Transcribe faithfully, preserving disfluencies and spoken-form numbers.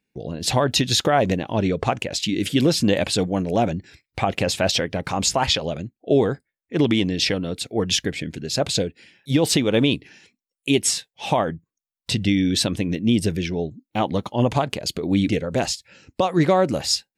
Well, and it's hard to describe in an audio podcast. You, if you listen to episode one eleven, podcastfasttrack.com slash 11, or it'll be in the show notes or description for this episode, you'll see what I mean. It's hard to do something that needs a visual outlook on a podcast, but we did our best. But regardless,